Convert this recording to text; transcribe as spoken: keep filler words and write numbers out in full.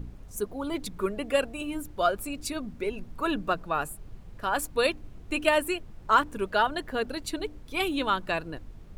स्कूलच गुंडगर्दी hinge policy छ बिल्कुल बकवास, खास पॉइंट तिक्याज़ अत रुकावने खतरे छुन केंह यिवान करन।